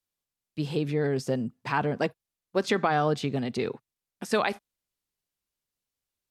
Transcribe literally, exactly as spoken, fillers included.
behaviors and patterns? Like, what's your biology going to do? So I